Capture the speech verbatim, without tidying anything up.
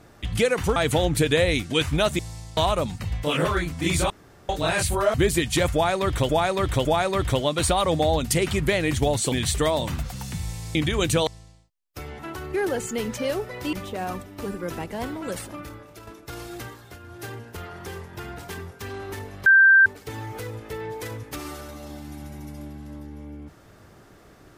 Get a drive home today with nothing autumn. But hurry, these don't last forever. Visit Jeff Weiler, Weiler, Weiler Columbus Auto Mall and take advantage while sun is strong. You can do until... You're listening to The Show with Rebecca and Melissa.